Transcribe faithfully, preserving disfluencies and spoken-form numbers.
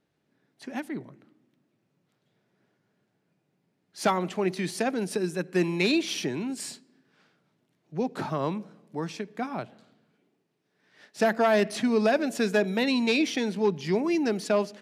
To everyone. Psalm twenty-two seven says that the nations will come worship God. Zechariah two eleven says that many nations will join themselves